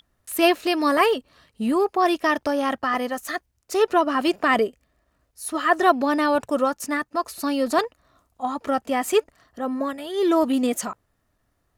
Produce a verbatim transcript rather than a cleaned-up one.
सेफले मलाई यो परिकार तयार पारेर साँच्चै प्रभावित पारे। स्वाद र बनावटको रचनात्मक संयोजन अप्रत्याशित र मनै लोभिने छ।